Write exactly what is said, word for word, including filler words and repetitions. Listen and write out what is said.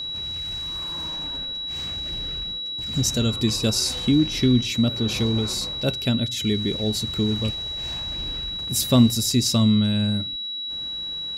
Instead of these just huge, huge metal shoulders. That can actually be also cool, but it's fun to see some uh,